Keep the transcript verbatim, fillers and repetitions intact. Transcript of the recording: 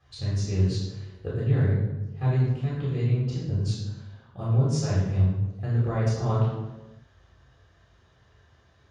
Sense is, that the Nereid, having the captivating Tiphys on one side of him, and the bride's aunt